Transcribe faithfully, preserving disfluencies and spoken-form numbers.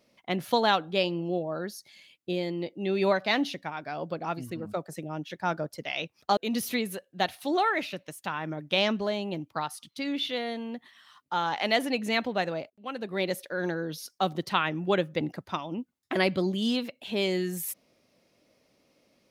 and full out gang wars in New York and Chicago, but obviously mm-hmm. we're focusing on Chicago today. Uh, industries that flourish at this time are gambling and prostitution. Uh, and as an example, by the way, one of the greatest earners of the time would have been Capone. And I believe his